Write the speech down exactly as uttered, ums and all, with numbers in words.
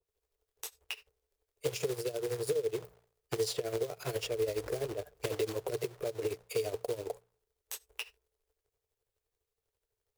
Enshozi za Rwenzori nizishangwa aha nsharo ya Uganda ya Democratic Republic eya Congo.